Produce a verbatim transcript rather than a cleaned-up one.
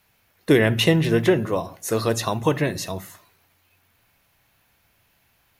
对人偏执的症状则和强迫症相符。